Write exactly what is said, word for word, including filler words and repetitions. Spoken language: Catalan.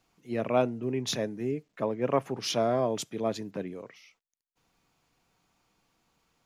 i arran d'un incendi calgué reforçar els pilars interiors.